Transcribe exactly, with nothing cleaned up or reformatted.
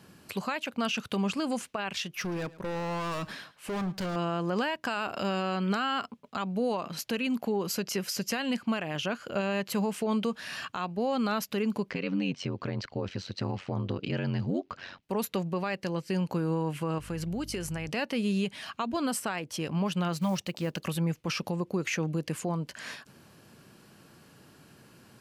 слухачок наших, хто, можливо, вперше чує про фонд Лелека, на або сторінку в соціальних мережах цього фонду, або на сторінку керівниці Українського офісу цього фонду Ірини Гук. Просто вбивайте латинкою в Фейсбуці, знайдете її, або на сайті. Можна, знову ж таки, я так розумію, в пошуковику, якщо вбити фонд